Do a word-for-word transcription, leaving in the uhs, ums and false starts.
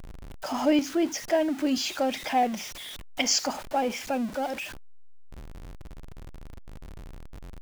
Cyhoeddwyd gan Bwyllgor Cerdd Esgobaeth Bangor.